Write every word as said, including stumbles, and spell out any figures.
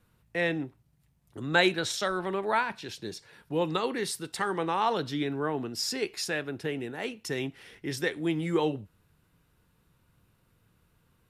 and made a servant of righteousness. Well, notice the terminology in Romans six, seventeen, and eighteen is that when you obey